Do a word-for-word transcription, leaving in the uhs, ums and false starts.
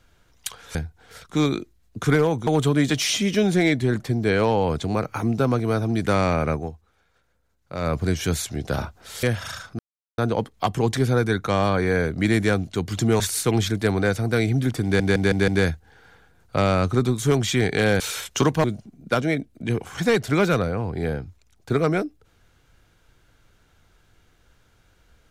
네. 그 그래요. 그리고 저도 이제 취준생이 될 텐데요. 정말 암담하기만 합니다라고 아, 보내주셨습니다. 예, 난 어, 앞으로 어떻게 살아야 될까? 예, 미래에 대한 저 불투명성실 때문에 상당히 힘들 텐데, 네, 네, 네, 네. 아, 그래도 소영 씨, 예, 졸업하고 나중에 이제 회사에 들어가잖아요. 예, 들어가면